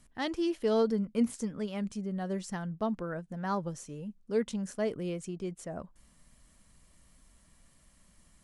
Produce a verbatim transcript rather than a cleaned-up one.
And he filled and instantly emptied another sound bumper of the Malvoisie, lurching slightly as he did so.